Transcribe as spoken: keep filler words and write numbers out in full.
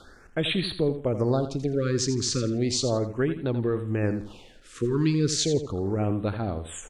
As she spoke, by the light of the rising sun, we saw a great number of men forming a circle round the house.